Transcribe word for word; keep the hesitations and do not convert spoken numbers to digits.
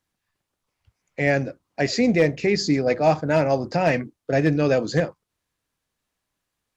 And I seen Dan Casey like off and on all the time, but I didn't know that was him.